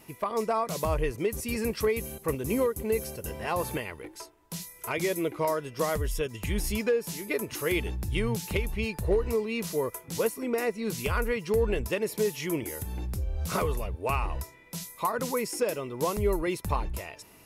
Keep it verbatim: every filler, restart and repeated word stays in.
he found out about his mid-season trade from the New York Knicks to the Dallas Mavericks. I get in the car, the driver said, "Did you see this? You're getting traded. You, K P, Courtney Lee for Wesley Matthews, DeAndre Jordan, and Dennis Smith Junior I was like, wow. Hardaway said on the Run Your Race podcast,